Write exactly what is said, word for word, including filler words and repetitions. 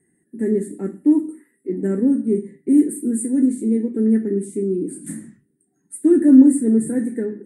Конечно, отток и дороги. И на сегодняшний день вот у меня помещение есть. Столько мыслей мы с Радиком